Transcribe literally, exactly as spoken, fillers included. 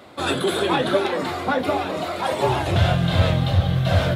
High five! High five!